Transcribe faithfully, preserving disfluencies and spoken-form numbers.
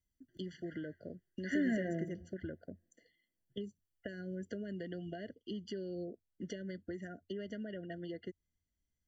y Furloco. No sé si sabes qué es el Furloco. Estábamos tomando en un bar y yo llamé, pues, a, iba a llamar a una amiga que